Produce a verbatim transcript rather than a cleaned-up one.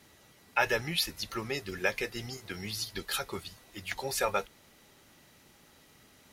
Adamus est diplômé de l'Académie de musique de Cracovie et du Conservatoire.